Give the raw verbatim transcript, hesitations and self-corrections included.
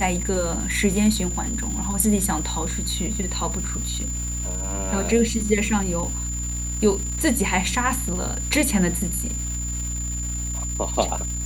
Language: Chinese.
在一个时间循环中，然后自己想逃出去就逃不出去，然后这个世界上有有自己还杀死了之前的自己。